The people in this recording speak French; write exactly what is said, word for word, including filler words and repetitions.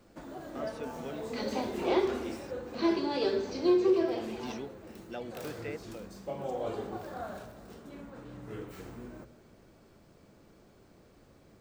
Là où peut-être...